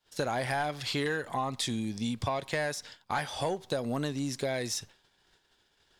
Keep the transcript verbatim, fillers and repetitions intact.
that I have here onto the podcast. I hope that one of these guys